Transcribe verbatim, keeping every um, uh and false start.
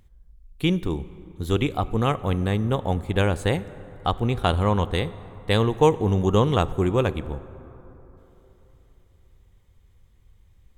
কিন্তু যদি আপোনাৰ অন্যান্য অংশীদাৰ আছে, আপুনি সাধাৰণতে তেওঁলোকৰ অনুমোদন লাভ কৰিব লাগিব।